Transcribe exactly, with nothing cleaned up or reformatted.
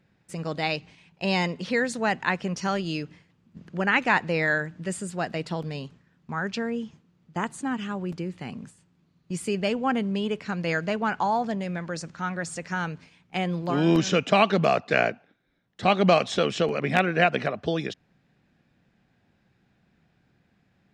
single day. And here's what I can tell you. When I got there, this is what they told me. Marjorie, that's not how we do things. You see, they wanted me to come there. They want all the new members of Congress to come and learn. Ooh, so talk about that. Talk about, so, so I mean, how did it happen? They kind of pull you